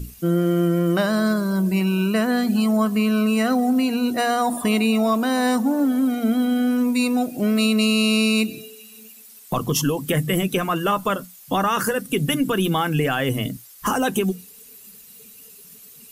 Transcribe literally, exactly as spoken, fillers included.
بالله وباليوم الآخر وما هم बिमुमिनीन। और कुछ लोग कहते हैं कि हम अल्लाह पर और आखिरत के दिन पर ईमान ले आए हैं, हालांकि वो